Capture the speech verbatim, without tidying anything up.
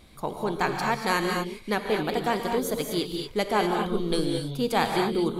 ของคนต่างชาตินั้นนับเป็นมาตรการกระตุ้นเศรษฐกิจและการลงทุนหนึ่งที่จะดึงดูด